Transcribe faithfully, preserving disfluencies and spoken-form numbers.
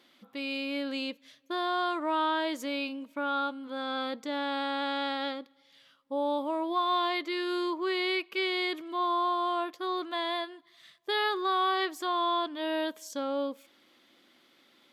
believe the rising from the dead? Or why do wicked mortal men their lives on earth so